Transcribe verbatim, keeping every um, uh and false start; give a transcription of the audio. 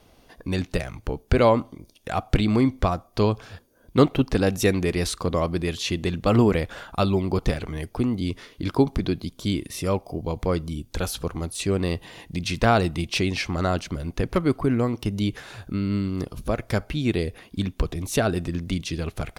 nel tempo, però a primo impatto non tutte le aziende riescono a vederci del valore a lungo termine, quindi il compito di chi si occupa poi di trasformazione digitale, di change management, è proprio quello anche di mh, far capire il potenziale del digital, far